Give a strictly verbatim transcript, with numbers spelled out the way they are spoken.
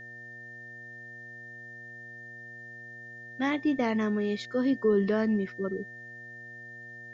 مردی در نمایشگاهی گلدان می‌فروخت.